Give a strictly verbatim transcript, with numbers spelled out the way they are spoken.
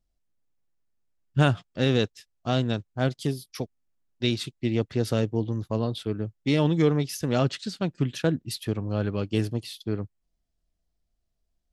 Heh, evet, aynen. Herkes çok değişik bir yapıya sahip olduğunu falan söylüyor. Bir onu görmek istemiyorum. Ya açıkçası ben kültürel istiyorum galiba. Gezmek istiyorum.